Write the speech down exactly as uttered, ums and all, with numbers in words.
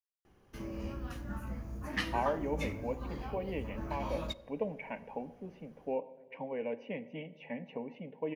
而由美国信托业研发的不动产投资信托成为了现今全球信托业